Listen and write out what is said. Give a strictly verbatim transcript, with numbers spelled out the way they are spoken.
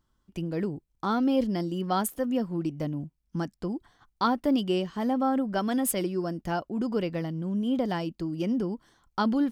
ತಿಂಗಳು ಆಮೇರ್‌ನಲ್ಲಿ ವಾಸ್ತವ್ಯ ಹೂಡಿದ್ದನು ಮತ್ತು ಆತನಿಗೆ ಹಲವಾರು ಗಮನ ಸೆಳೆಯುವಂಥ ಉಡುಗೊರೆಗಳನ್ನು ನೀಡಲಾಯಿತು ಎಂದು ಅಬುಲ್